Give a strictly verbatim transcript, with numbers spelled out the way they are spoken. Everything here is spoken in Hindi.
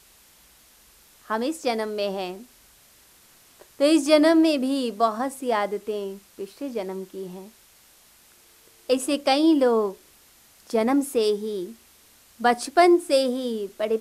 हम इस जन्म में हैं तो इस जन्म में भी बहुत सी आदतें पिछले जन्म की हैं। ऐसे कई लोग जन्म से ही, बचपन से ही बड़े